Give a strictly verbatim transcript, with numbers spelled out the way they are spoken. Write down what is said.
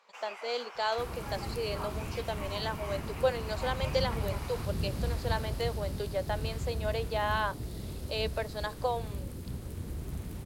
bastante delicado que está sucediendo mucho también en la juventud. Bueno, y no solamente en la juventud, porque esto no es solamente de juventud, ya también, señores, ya eh, personas con